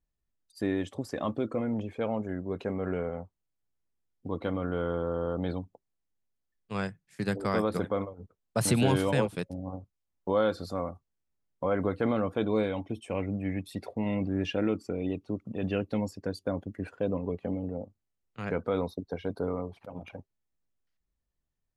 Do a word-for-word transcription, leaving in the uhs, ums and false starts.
C'est, je trouve, que c'est un peu quand même différent du guacamole, euh, guacamole euh, maison. Ouais, je suis Donc d'accord ça avec va, toi. c'est pas mal. Bah, Mais c'est moins c'est, en frais, vrai, en fait. ouais, ouais, c'est ça, ouais. Ouais, le guacamole, en fait, ouais, en plus, tu rajoutes du jus de citron, des échalotes, ça- il y a tout, il y a directement cet aspect un peu plus frais dans le guacamole, euh, qu'il Ouais. n'y a pas dans ce que tu achètes au supermarché.